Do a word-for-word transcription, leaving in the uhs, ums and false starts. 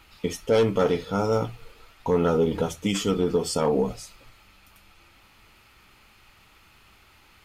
Está emparejada con la del Castillo de Dos Aguas.